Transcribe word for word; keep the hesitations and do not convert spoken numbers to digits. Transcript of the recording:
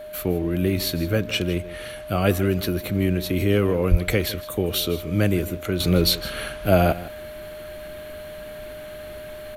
for release and eventually either into the community here or, in the case, of course, of many of the prisoners, uh,